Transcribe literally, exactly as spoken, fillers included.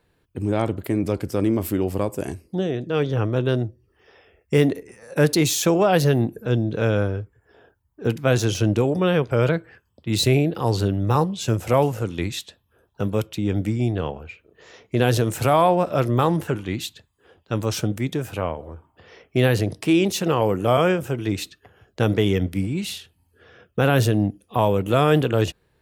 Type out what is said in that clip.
Ik moet eigenlijk bekennen dat ik het daar niet meer veel over had. Hè. Nee, nou ja, maar dan... En het is zo als een... een uh, het was dus een dominee op Urk. Die zei, als een man zijn vrouw verliest, dan wordt hij een wienauer. En als een vrouw haar man verliest, dan wordt ze een witte vrouw. En als een kind zijn oude lui verliest, dan ben je een bies. Maar als een oude lui